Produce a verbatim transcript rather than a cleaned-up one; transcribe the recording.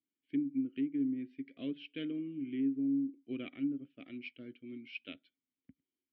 finden regelmäßig Ausstellungen, Lesungen oder andere Veranstaltungen statt.